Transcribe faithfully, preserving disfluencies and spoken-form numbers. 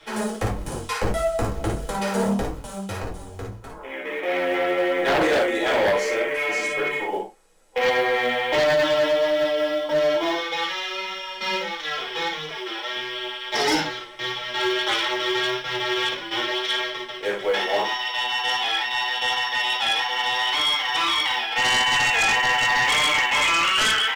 Now we have the analog synth. This is pretty cool. And wave one.